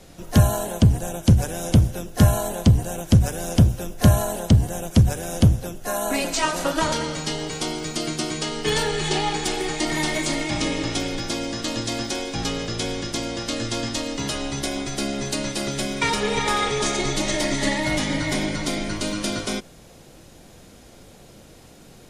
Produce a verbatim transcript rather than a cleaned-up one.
Reach out for love.